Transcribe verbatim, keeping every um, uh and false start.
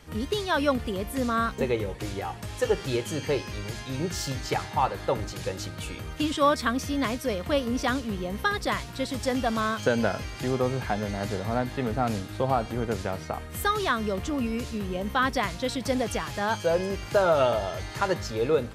一定要用叠字吗？这个有必要，这个叠字可以引引起讲话的动机跟兴趣。听说常吸奶嘴会影响语言发展，这是真的吗？真的，几乎都是含着奶嘴的话，那基本上你说话的机会就比较少。瘙痒有助于语言发展，这是真的假的？真的，它的结论